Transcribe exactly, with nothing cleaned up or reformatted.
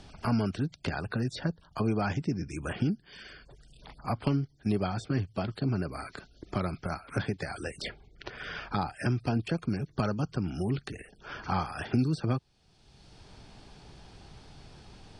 आमंत्रित कैल करे छत। अविवाहित दीदी बहिन अपन निवास में पर्व के मनेबाक परंपरा रहते आल आ एम पंचक में पर्वत मूल के आ हिंदू सभा